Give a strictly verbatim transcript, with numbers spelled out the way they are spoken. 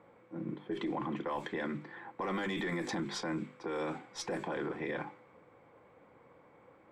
and fifty-one hundred R P M, but I'm only doing a ten percent uh, step over here.